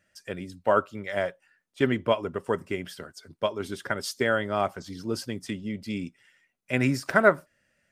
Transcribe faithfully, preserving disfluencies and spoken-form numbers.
and he's barking at Jimmy Butler before the game starts. And Butler's just kind of staring off as he's listening to U D. And he's kind of